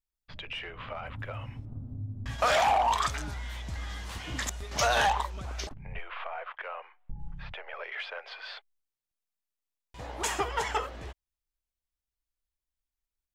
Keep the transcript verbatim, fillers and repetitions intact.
To chew five gum. New five gum. Stimulate your senses.